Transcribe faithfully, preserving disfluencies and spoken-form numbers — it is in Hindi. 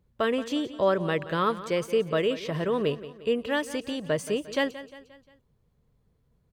पणजी और मडगाँव जैसे बड़े शहरों में इंट्रा सिटी बसें चल